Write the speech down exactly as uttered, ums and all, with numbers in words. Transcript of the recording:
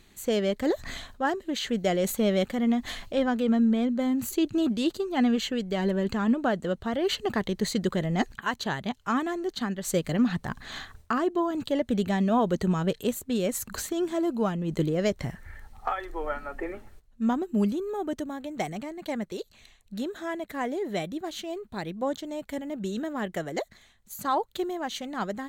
සේවය කළ වයිම්බ විශ්වවිද්‍යාලයේ සේවය කරන ඒ වගේම මෙල්බර්න්, සිඩ්නි, ඩීකින් යන විශ්වවිද්‍යාලවලට අනුබද්ධව පර්යේෂණ කටයුතු සිදු කරන ආචාර්ය ආනන්ද චන්ද්‍රසේකර මහතා. ආයිබෝවන් කියලා පිළිගන්නවා ඔබතුමාව එස් බී එස් සිංහල ගුවන් විදුලිය වෙත. ආයිබෝවන් නැතිනි. මම මුලින්ම ඔබතුමාගෙන් දැනගන්න කැමති ගිම්හාන කාලේ වැඩි වශයෙන් පරිභෝජනය කරන බීම වර්ගවල සෞඛ්‍යමය වශයෙන් අවධානය